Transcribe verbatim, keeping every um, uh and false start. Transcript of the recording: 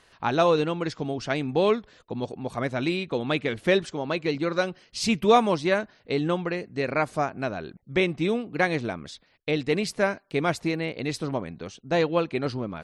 al lado de nombres como Usain Bolt, como Mohamed Ali, como Michael Phelps, como Michael Jordan, situamos ya el nombre de Rafa Nadal. veintiún Grand Slams, el tenista que más tiene en estos momentos. Da igual que no sume más.